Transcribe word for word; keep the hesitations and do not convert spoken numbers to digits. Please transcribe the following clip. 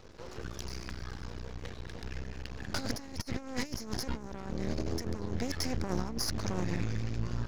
когда я тебя увидел, ты был ранен, ты был убитый баланс крови.